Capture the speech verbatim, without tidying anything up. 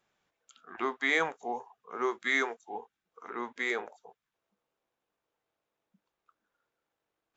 любимку, любимку, любимку.